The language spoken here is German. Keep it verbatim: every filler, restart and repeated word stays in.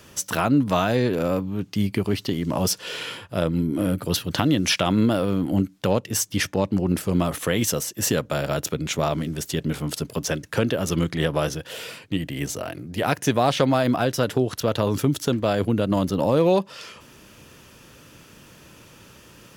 dran, weil äh, die Gerüchte eben aus ähm, Großbritannien stammen äh, und dort ist die Sportmodenfirma Frasers, ist ja bereits bei den Schwaben investiert mit fünfzehn Prozent, könnte also möglicherweise eine Idee sein. Die Aktie war schon mal im Allzeithoch zweitausendfünfzehn bei hundertneunzehn Euro.